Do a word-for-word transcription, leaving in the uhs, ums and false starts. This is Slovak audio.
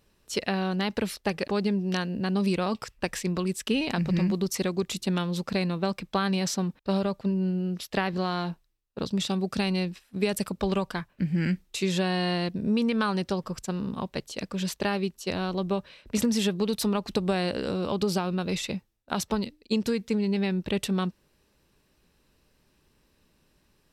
najprv tak pôjdem na, na nový rok, tak symbolicky a mm-hmm. potom budúci rok určite mám s Ukrajinou veľké plány. Ja som toho roku strávila, rozmýšľam v Ukrajine viac ako pol roka. Mm-hmm. Čiže minimálne toľko chcem opäť akože stráviť, lebo myslím si, že v budúcom roku to bude o dosť zaujímavejšie. Aspoň intuitívne neviem, prečo mám